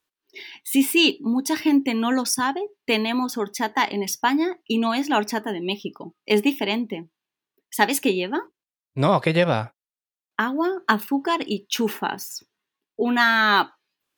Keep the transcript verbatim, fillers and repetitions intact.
Sí, sí, mucha gente no lo sabe. Tenemos horchata en España y no es la horchata de México. Es diferente. ¿Sabes qué lleva? No, ¿qué lleva? Agua, azúcar y chufas. Una